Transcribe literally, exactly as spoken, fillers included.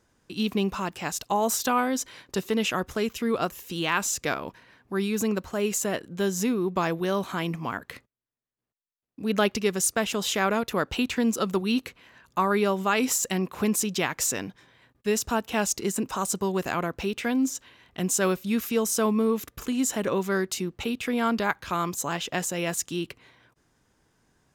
Evening Podcast All-Stars to finish our playthrough of Fiasco. We're using the playset The Zoo by Will Hindmark. We'd like to give a special shout-out to our patrons of the week, Ariel Weiss and Quincy Jackson. This podcast isn't possible without our patrons, and so if you feel so moved, please head over to patreon.com slash SASgeek,